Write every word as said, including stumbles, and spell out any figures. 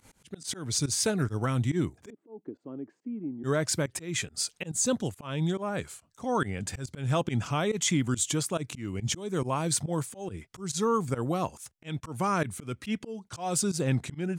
Management services centered around you. They focus on exceeding your expectations and simplifying your life. Corient has been helping high achievers just like you enjoy their lives more fully, preserve their wealth, and provide for the people, causes, and communities